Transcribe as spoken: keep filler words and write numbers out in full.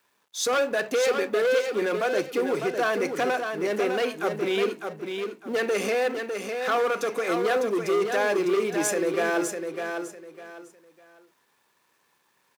soldateɓe ɓe ina mbaɗa kewu hitande kala ñande nayyi avril ñande hen hawrata ko e ñalngu jeytari leydi Sénégal